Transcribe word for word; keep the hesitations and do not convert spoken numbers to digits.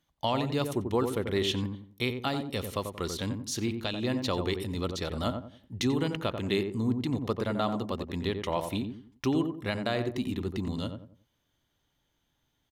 all India football federation, A I F F president Shri Kalyan Choubey എന്നിവർ ചേർന്ന് Durand കപ്പിന്റെ നൂറ്റി മുപ്പത്തിരണ്ടാമത് പതിപ്പിന്റെ ട്രോഫി ടൂർ രണ്ടായിരത്തി ഇരുപത്തിമൂന്ന്